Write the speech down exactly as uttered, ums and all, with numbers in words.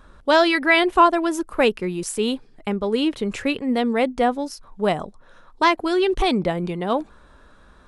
Well, your grandfather was a Quaker, you see, and believed in treating them red devils well, like William Penn done, you know.